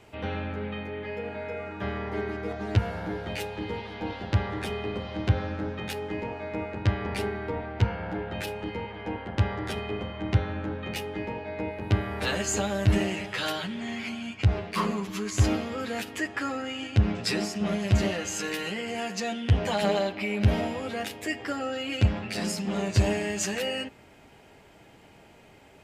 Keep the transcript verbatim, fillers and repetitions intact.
ऐसा देखा नहीं खूबसूरत कोई, जिस्म जैसे अजंता की मूरत कोई, जिस्म जैसे